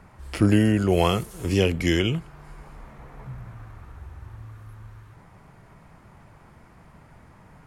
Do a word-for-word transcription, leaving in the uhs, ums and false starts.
Plus loin, virgule.